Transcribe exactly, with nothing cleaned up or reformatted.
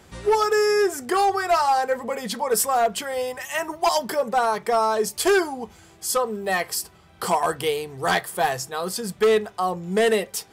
What is going on, everybody? It's your boy the Slab Train, and welcome back, guys, to some next car game Wreckfest. Now, this has been a minute